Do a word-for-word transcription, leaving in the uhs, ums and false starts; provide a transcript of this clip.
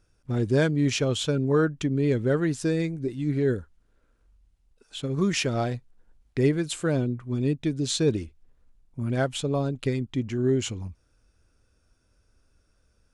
By them you shall send word to me of everything that you hear. So Hushai, David's friend, went into the city when Absalom came to Jerusalem.